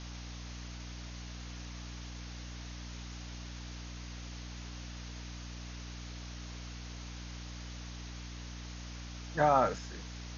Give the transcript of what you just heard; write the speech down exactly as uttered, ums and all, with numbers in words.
Ah, sì.